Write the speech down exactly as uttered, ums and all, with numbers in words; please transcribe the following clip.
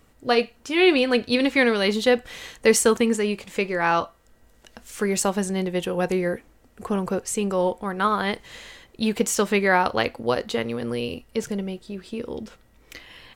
Like, do you know what I mean? Like, even if you're in a relationship, there's still things that you can figure out for yourself as an individual, whether you're quote unquote single or not. You could still figure out like what genuinely is going to make you healed.